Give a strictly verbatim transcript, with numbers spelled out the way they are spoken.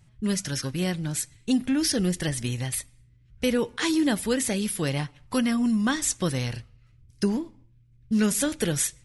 nuestros gobiernos, incluso nuestras vidas. Pero hay una fuerza ahí fuera con aún más poder. Tú, nosotros,